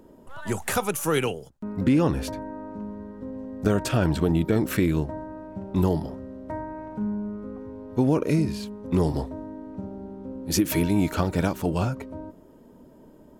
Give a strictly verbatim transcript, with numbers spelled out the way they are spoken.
You're covered for it all. Be honest. There are times when you don't feel normal. But what is normal? Is it feeling you can't get up for work?